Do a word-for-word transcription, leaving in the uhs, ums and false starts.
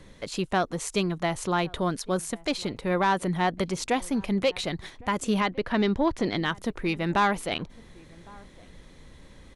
But she felt the sting of their sly taunts was sufficient to arouse in her the distressing conviction that he had become important enough to prove embarrassing.